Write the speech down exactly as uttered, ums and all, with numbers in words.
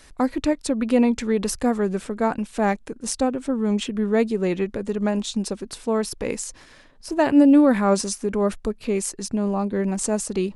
Architects are beginning to rediscover the forgotten fact that the stud of a room should be regulated by the dimensions of its floor space, so that in the newer houses the dwarf bookcase is no longer a necessity.